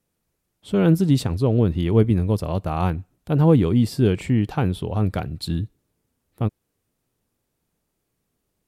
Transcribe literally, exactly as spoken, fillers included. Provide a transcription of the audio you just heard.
虽然自己想这种问题也未必能够找到答案，但他会有意识的去探索和感知。反